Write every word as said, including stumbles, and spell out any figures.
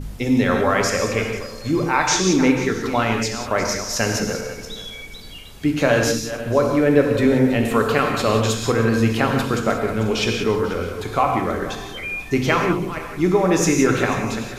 in there where I say, okay, you actually make your clients price sensitive. Because what you end up doing, and for accountants, I'll just put it as the accountant's perspective, and then we'll shift it over to, to copywriters. The accountant, you go in to see the accountant,